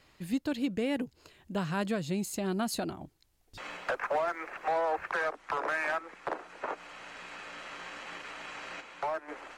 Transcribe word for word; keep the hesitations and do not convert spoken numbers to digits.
Vitor Ribeiro, da Rádio Agência Nacional. It's one small step for man, one